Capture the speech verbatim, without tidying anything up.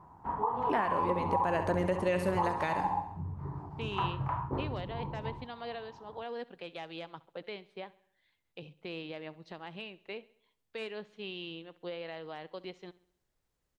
Claro, obviamente, para también restregárselo en la cara. Sí, y bueno, esta vez sí no me gradué de summa cum laude porque ya había más competencia, este, ya había mucha más gente, pero sí me pude graduar con diecinueve.